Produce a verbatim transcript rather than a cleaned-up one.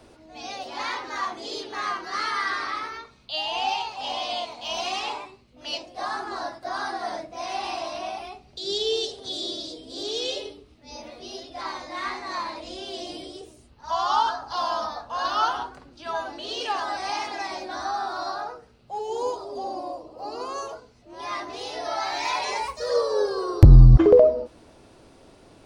Me llama mi mamá. Eh, eh, eh. Me tomo todo el té. I, i, i. Me pica la nariz. Oh, oh, oh. Yo miro el reloj. Uh, uh, uh. Mi amigo eres tú.